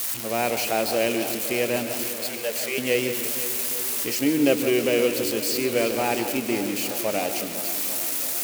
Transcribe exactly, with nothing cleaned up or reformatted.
a Városháza előtti téren, az ünnep fényei, és mi ünneplőbe öltözött szívvel várjuk idén is a karácsonyt.